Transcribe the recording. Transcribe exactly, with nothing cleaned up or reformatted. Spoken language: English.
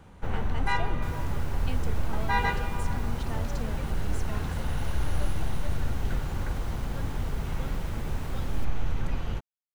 Half past eight, answered Paul in an astonished eyes to Anthony's face.